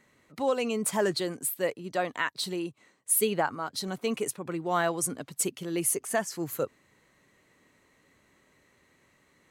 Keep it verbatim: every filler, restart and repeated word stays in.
balling intelligence that you don't actually see that much. And I think it's probably why I wasn't a particularly successful footballer.